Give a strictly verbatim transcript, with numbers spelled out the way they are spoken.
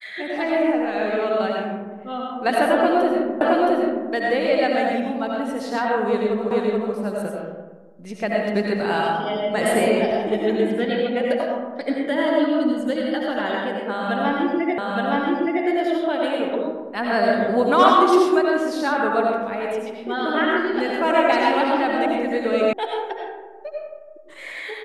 كانت حاجات حلوة قوي والله. اه بس لا انا كنت كنت بتضايق لما يجيبوا مجلس الشعب ويلغوا يلغوا المسلسل. دي كانت بتبقى مأساة. لا كانت بالنسبه لي بجد انتهى اليوم بالنسبه لي اتقفل على كده، ما انا ما عنديش حاجه ما انا ما عنديش حاجه تانية اشوفها غيره. أنا وبنقعد نشوف مجلس الشعب برضه عادي. ما ما عندي نتفرج عليه واحنا بنكتب الواجب.